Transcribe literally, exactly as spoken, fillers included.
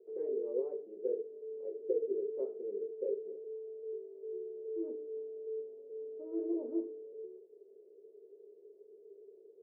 Brandon, I like you, but I expect you to trust me and respect me.